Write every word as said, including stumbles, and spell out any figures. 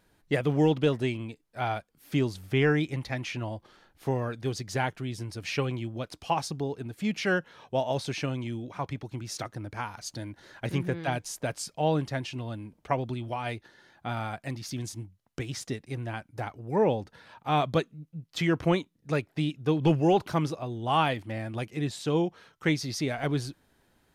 Yeah, the world building uh, feels very intentional for those exact reasons of showing you what's possible in the future while also showing you how people can be stuck in the past. And I think mm-hmm. that that's, that's all intentional and probably why uh, Andy Stevenson based it in that that world. Uh, but to your point, like the, the the world comes alive, man. Like it is so crazy to see. I, I was